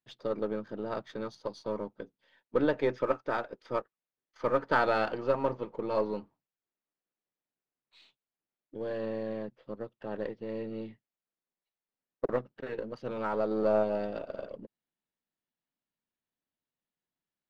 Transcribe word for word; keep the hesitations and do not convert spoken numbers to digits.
قشطة، يلا بينا نخليها أكشن يا اسطى، إثارة وكده. بقول لك إيه، اتفرجت على اتفر... اتفرجت على أجزاء مارفل كلها أظن. واتفرجت على إيه تاني؟ اتفرجت مثلا على ال